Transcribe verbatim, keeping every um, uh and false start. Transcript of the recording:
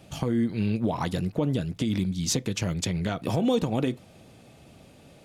退伍華人軍人紀念儀式嘅詳情㗎，可唔可以同我哋